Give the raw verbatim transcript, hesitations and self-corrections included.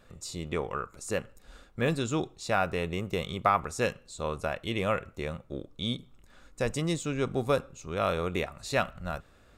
七六二 percent。美元指数下跌 零点一八 percent， 收在 一零二点五一。在经济数据的部分，主要有两项。那